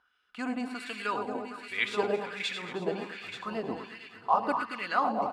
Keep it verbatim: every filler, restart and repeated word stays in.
క్యూరిటీ సిస్టంలో facial recognition ఉంటుందని అనుకోలేదు. ఆకట్టుకునేలా ఉంది.